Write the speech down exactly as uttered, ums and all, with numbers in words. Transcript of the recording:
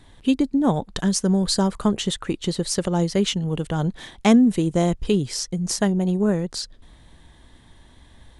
He did not, as the more self-conscious creatures of civilization would have done, envy their peace in so many words.